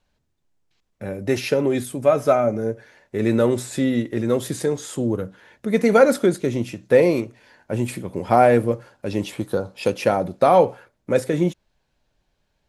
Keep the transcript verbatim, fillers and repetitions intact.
é, deixando isso vazar, né? Ele não se, ele não se censura. Porque tem várias coisas que a gente tem, a gente fica com raiva, a gente fica chateado, tal, mas que a gente